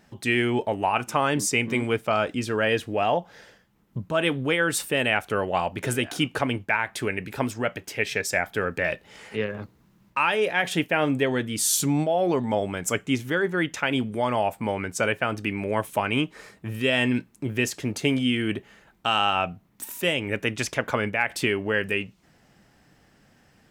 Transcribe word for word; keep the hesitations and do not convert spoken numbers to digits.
do a lot of times. Same thing with uh, Issa-Rae as well. But it wears thin after a while because they yeah. keep coming back to it and it becomes repetitious after a bit. Yeah. I actually found there were these smaller moments, like these very, very tiny one-off moments that I found to be more funny than this continued uh, thing that they just kept coming back to where they